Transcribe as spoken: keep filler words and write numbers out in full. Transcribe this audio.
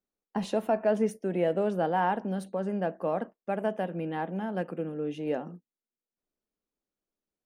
Això fa que els historiadors de l'art no es posin d'acord per determinar-ne la cronologia.